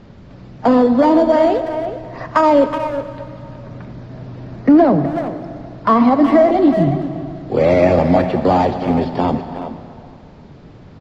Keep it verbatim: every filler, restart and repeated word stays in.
Uh, run away? I... No, I haven't heard anything. Well, I'm much obliged to you, Miss Thompson.